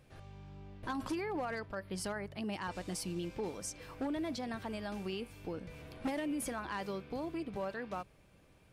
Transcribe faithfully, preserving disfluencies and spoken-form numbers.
Ang Clearwater Park Resort ay may apat na swimming pools. Una na dyan ang kanilang wave pool. Meron din silang adult pool with water bubble.